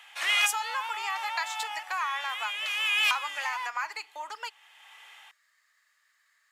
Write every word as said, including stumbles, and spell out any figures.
சொல்ல முடியாத கஷ்டத்துக்கு ஆளாவாங்க. அவங்கள அந்த மாதிரி கொடுமை